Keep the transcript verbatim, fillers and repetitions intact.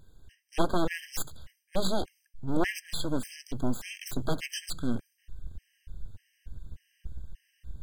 D'accord. Moi, je pense, c'est pas ce que